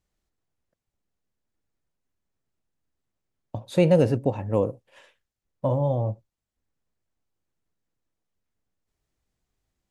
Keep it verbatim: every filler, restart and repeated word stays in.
哦，所以那个是不含肉的。哦